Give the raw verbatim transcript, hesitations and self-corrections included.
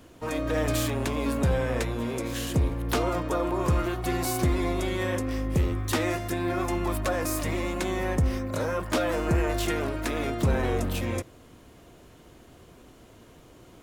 Ты дальше не знаешь, никто поможет, если не я. Ведь это любовь последняя, а по ночам ты плачешь.